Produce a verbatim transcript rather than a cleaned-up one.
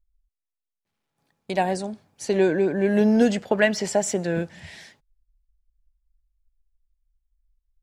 Il a raison. C'est le, le, le nœud du problème, c'est ça, c'est de...